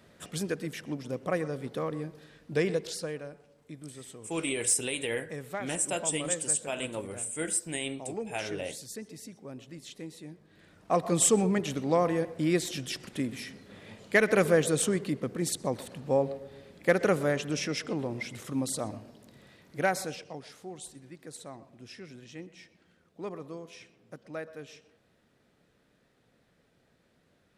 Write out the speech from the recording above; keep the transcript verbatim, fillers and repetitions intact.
representativos clubes da Praia da Vitória, da Ilha Terceira e dos Açores. Four years later, Mesta changed the spelling of her first name to Parley. Ao longo dos sessenta e cinco anos de existência, alcançou momentos de glória e êxitos desportivos, quer através da sua equipa principal de futebol, quer através dos seus escalões de formação. Graças ao esforço e dedicação dos seus dirigentes, colaboradores, atletas,